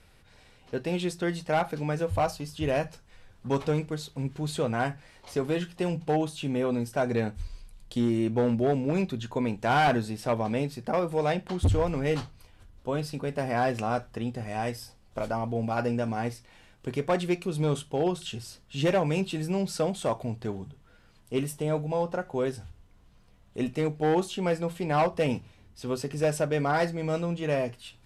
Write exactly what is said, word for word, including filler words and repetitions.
Eu tenho gestor de tráfego, mas eu faço isso direto. Botão impulsionar. Se eu vejo que tem um post meu no Instagram que bombou muito de comentários e salvamentos e tal, eu vou lá e impulsiono ele. Põe cinquenta reais lá, trinta reais, para dar uma bombada ainda mais. Porque pode ver que os meus posts, geralmente eles não são só conteúdo. Eles têm alguma outra coisa. Ele tem o post, mas no final tem: se você quiser saber mais, me manda um direct.